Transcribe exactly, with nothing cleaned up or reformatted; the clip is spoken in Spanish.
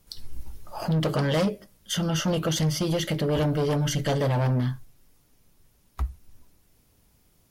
Junto con Late, son los únicos sencillos que tuvieron vídeo musical de la banda.